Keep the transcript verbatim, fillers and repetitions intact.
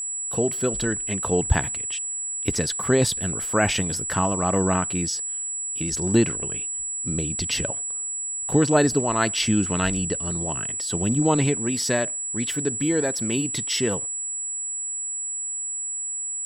cold filtered and cold packaged. It's as crisp and refreshing as the Colorado Rockies. It is literally made to chill. Coors Light is the one I choose when I need to unwind. So when you want to hit reset, reach for the beer that's made to chill.